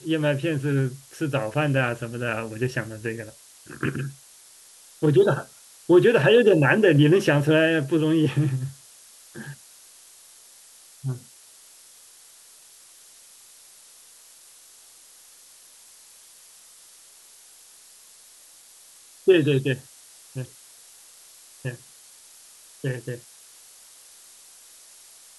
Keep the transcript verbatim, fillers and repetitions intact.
燕麦片是吃早饭的啊什么的，我就想到这个了。我觉得还我觉得还有点难的，你能想出来不容易。嗯对对对对对对对